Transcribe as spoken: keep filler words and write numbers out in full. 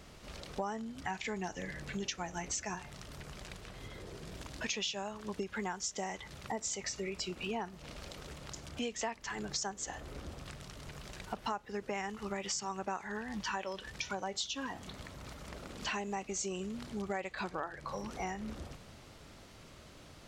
one after another from the twilight sky. Patricia will be pronounced dead at six thirty-two p.m., the exact time of sunset. A popular band will write a song about her entitled Twilight's Child. Time magazine will write a cover article, and